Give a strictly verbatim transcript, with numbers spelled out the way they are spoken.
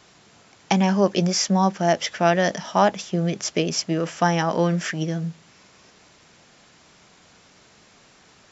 And I hope in this small perhaps crowded hot humid space we will find our own freedom